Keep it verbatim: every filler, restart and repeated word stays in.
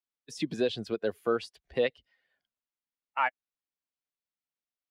two positions with their first pick. I